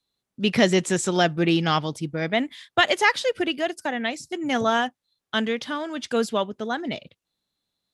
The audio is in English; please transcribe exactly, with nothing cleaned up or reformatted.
because it's a celebrity novelty bourbon, but it's actually pretty good. It's got a nice vanilla undertone, which goes well with the lemonade.